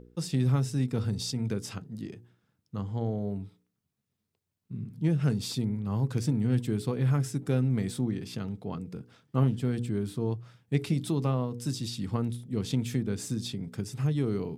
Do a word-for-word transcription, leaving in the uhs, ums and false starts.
其实它是一个很新的产业，然后嗯，因为很新，然后可是你会觉得说，哎，它是跟美术也相关的，然后你就会觉得说，哎，可以做到自己喜欢、有兴趣的事情，可是它又有